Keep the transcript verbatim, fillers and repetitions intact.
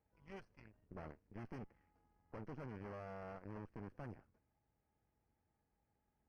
Justin. Vale, Justin, ¿cuántos años lleva, lleva usted en España?